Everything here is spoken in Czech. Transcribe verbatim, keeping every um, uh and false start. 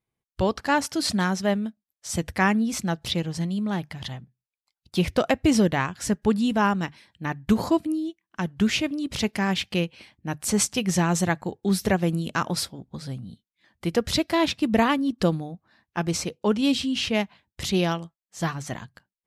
podcastu s názvem Setkání s nadpřirozeným lékařem. V těchto epizodách se podíváme na duchovní a duševní překážky na cestě k zázraku uzdravení a osvobození. Tyto překážky brání tomu, aby si od Ježíše přijal zázrak.